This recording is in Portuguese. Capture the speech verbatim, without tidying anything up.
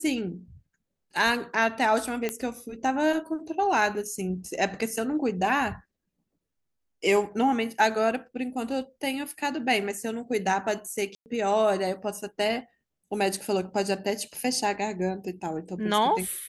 Sim, a- até a última vez que eu fui, tava controlado, assim. É porque se eu não cuidar, eu normalmente, agora, por enquanto, eu tenho ficado bem, mas se eu não cuidar, pode ser que piore. Aí eu posso até. O médico falou que pode até, tipo, fechar a garganta e tal. Então, por isso que eu tenho. Nossa.